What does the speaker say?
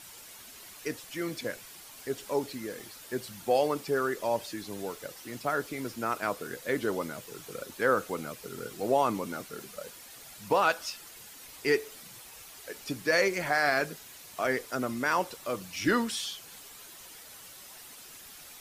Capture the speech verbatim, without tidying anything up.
It's June tenth. It's O T As. It's voluntary off-season workouts. The entire team is not out there yet. A J wasn't out there today. Derek wasn't out there today. Lawan wasn't out there today. But it today had a, an amount of juice